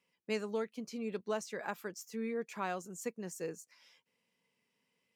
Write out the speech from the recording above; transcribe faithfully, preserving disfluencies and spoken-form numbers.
May the Lord continue to bless your efforts through your trials and sicknesses.